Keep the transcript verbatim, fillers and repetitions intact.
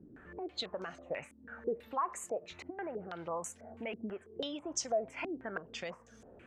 edge of the mattress with flag stitch turning handles, making it easy to rotate the mattress